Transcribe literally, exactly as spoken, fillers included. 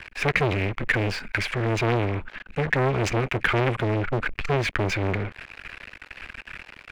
Secondly, because, as far as I know, that girl is not the kind of girl who could please Prince Andrew.